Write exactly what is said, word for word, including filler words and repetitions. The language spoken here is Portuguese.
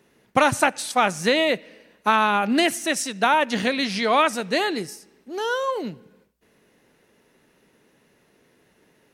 para satisfazer a necessidade religiosa deles? Não.